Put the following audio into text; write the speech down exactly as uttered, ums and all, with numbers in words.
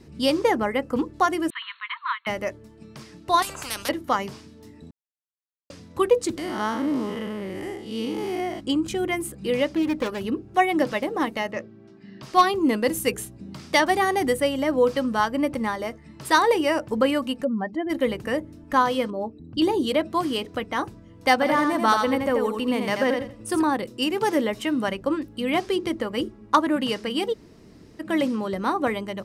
எந்த வழக்கும் பதிவு செய்யப்பட மாட்டாது. பாயிண்ட் நம்பர் ஃபைவ், குடிச்சிட்டு இன்சூரன்ஸ் இழப்பீடு தொகையும் வழங்கப்பட மாட்டாது. பாயிண்ட் நம்பர் சிக்ஸ், தவறான திசையில ஓட்டும் வாகனத்தினால சாலைய உபயோகிக்கும் மற்றவர்களுக்கு காயமோ இல்ல இறப்போ ஏற்பட்டா தவறான வாகனத்தை ஓட்டின நபர் சுமார் இருபது லட்சம் வரைக்கும் இழப்பீட்டு தொகை அவருடைய பெயர் மூலமா வழங்கணும்.